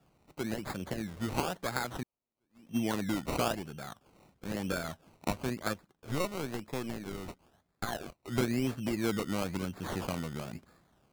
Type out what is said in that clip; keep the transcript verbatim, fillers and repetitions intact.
to make some changes. You have to have some you want to be excited about. And uh, I think I, whoever the coordinator is, I, there needs to be a little bit more of an emphasis on the run.